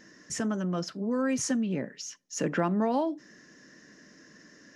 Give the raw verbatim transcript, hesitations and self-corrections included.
some of the most worrisome years. So drum roll.